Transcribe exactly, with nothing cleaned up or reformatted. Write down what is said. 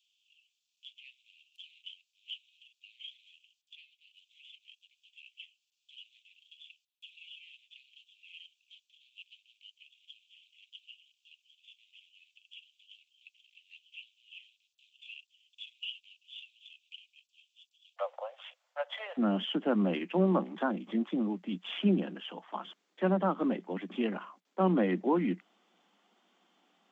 关系。那这呢是在美中冷战已经进入第七年的时候发生。加拿大和美国是接壤，当美国与